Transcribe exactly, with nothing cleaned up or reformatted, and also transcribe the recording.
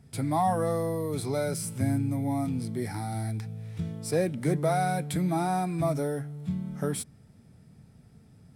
Tomorrow's less than the ones behind. Said goodbye to my mother, her